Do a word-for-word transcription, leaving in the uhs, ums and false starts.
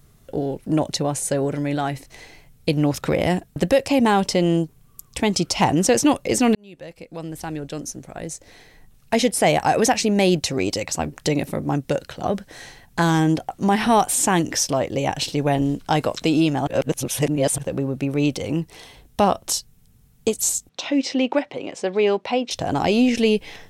or Not to Us So Ordinary Life in North Korea. The book came out in twenty ten, so it's not it's not a new book. It won the Samuel Johnson Prize. I should say I was actually made to read it because I'm doing it for my book club. And my heart sank slightly, actually, when I got the email that we would be reading. But it's totally gripping. It's a real page turner. I usually